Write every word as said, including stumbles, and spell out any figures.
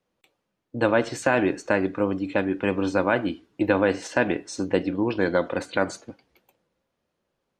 Давайте сами станем проводниками преобразований и давайте сами создадим нужное нам пространство.